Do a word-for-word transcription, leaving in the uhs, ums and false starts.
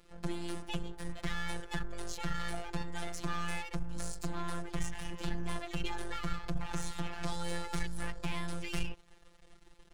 Please take me, but I'm not the child. I'm tired of your stories. Think I believe your lies. All your words are empty.